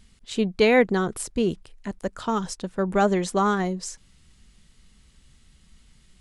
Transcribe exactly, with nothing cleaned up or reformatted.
She dared not speak at the cost of her brothers' lives.